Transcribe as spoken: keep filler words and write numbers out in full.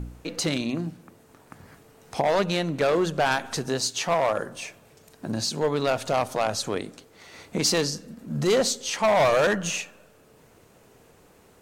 eighteen, Paul again goes back to this charge. And this is where we left off last week. He says, this charge